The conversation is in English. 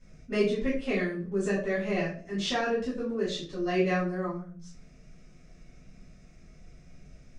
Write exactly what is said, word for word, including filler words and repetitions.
Major Pitcairn was at their head and shouted to the militia to lay down their arms.